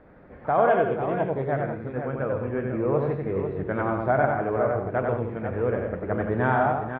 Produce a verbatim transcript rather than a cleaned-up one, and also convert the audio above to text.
Hasta ahora lo que tenemos que es la rendición de cuentas dos mil veintidós es que se plan avanzar a lograr juntar dos millones de dólares, prácticamente nada.